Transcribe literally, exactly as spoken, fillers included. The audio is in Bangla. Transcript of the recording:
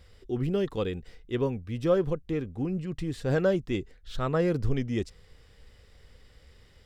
অভিনয় করেন এবং বিজয় ভট্টের ‘গুঞ্জ উঠি শেহনাইতে’ সানাইয়ের ধ্বনি দিয়েছেন।